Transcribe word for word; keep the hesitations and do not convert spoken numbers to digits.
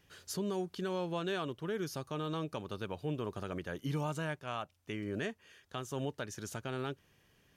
そんな沖縄はね、あの取れる魚なんかも例えば本土の方が見たら色鮮やかっていうね感想を持ったりする魚なんか